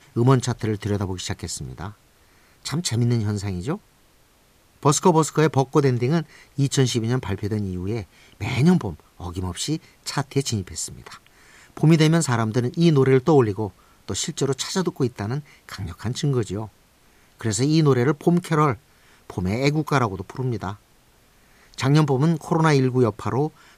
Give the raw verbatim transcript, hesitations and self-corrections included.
음원 차트를 들여다보기 시작했습니다. 참 재밌는 현상이죠. 버스커 버스커의 벚꽃 엔딩은 이천십이 년 발표된 이후에 매년 봄 어김없이 차트에 진입했습니다. 봄이 되면 사람들은 이 노래를 떠올리고 또 실제로 찾아 듣고 있다는 강력한 증거지요. 그래서 이 노래를 봄캐럴, 봄의 애국가라고도 부릅니다. 작년 봄은 코로나십구 여파로